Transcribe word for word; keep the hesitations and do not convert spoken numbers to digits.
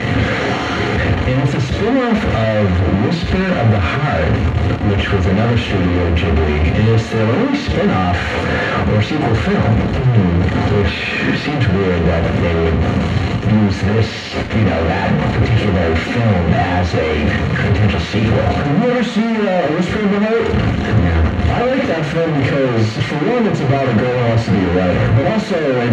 And it's a spin-off of Whisper of the Heart, which was another Studio Ghibli, and it's the only spin-off or sequel film, which seems weird that they would use this, you know, that particular film as a potential sequel. Have you ever seen uh, Whisper of the Heart? Yeah. I like that film because, for one, it's about a girl who wants to be a writer, but also